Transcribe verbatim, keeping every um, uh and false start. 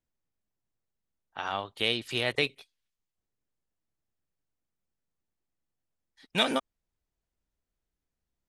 Ah, ok, fíjate. que- No, no.